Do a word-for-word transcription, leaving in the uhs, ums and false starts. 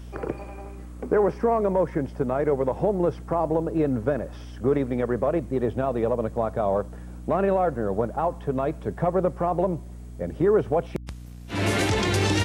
There were strong emotions tonight over the homeless problem in Venice. Good evening, everybody. It is now the eleven o'clock hour. Lonnie Lardner went out tonight to cover the problem, and here is what she